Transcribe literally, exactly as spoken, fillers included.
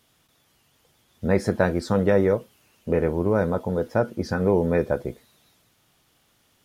Nahiz eta gizon jaio, bere burua emakumetzat izan du umeetatik.